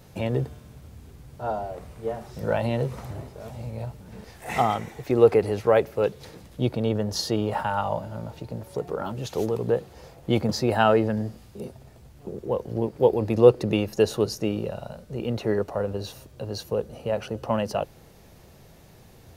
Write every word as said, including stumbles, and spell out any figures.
Handed? Uh, yes. You're right-handed? So. There you go. Um, if you look at his right foot, you can even see how, I don't know if you can flip around just a little bit, you can see how even what what would be looked to be if this was the uh, the interior part of his of his foot, he actually pronates out.